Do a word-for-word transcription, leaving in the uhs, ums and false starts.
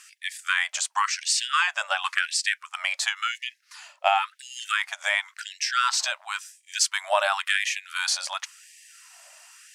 If they just brush it aside, then they look out of step with the Me Too movement. Um, or they could then contrast it with this being one allegation versus...